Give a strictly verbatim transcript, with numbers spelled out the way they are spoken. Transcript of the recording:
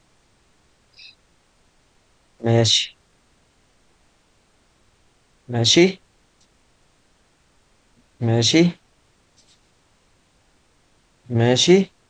ماشي. ماشي. ماشي. ماشي.